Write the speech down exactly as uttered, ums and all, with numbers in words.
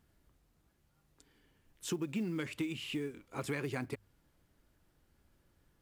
Zu Beginn möchte ich, als wäre ich ein The